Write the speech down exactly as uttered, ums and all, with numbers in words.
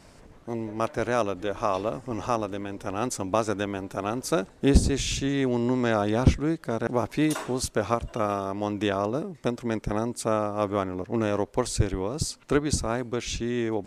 în materială de hală, în hală de mentenanță, în bază de mentenanță. Este și un nume a Iașiului care va fi pus pe harta mondială pentru mentenanța avioanelor. Un aeroport serios trebuie să aibă și o